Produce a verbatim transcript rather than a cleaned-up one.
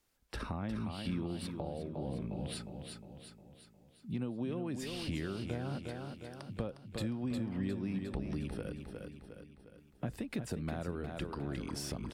Time, Time heals, heals all wounds. wounds. You know, we you know, always we hear, hear that, that but, but do we do really, really believe it? it? I think it's I think a matter, it's a matter of degrees, of degrees sometimes.